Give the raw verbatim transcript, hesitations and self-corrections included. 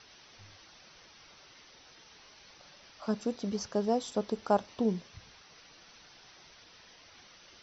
хочу тебе сказать что ты cartoon